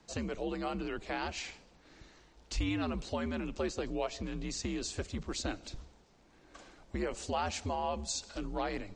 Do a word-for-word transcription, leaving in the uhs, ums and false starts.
but holding on to their cash. Teen unemployment in a place like Washington, D C is fifty percent. We have flash mobs and rioting.